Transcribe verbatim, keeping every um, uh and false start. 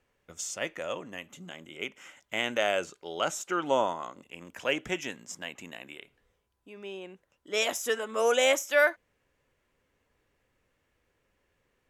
of Psycho, nineteen ninety-eight, and as Lester Long in Clay Pigeons, nineteen ninety-eight. You mean Lester the Molester?